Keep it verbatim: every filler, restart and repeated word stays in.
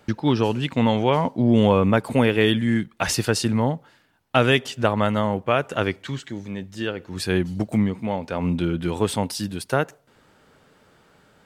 du coup, aujourd'hui, qu'on envoie, où on, euh, Macron est réélu assez facilement, avec Darmanin aux pattes, avec tout ce que vous venez de dire et que vous savez beaucoup mieux que moi en termes de, de ressenti, de stats.